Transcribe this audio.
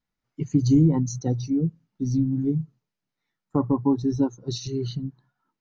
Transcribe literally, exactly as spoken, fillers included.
Effigy and statue, presumably for purposes of association.